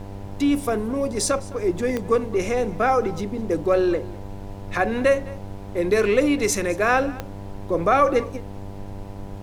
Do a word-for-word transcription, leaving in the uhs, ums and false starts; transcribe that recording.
ti fannuji sappo e joyi gonɗi heen mbawɗi jibinde golle hande e nder leydi Sénégal ko mbawɗen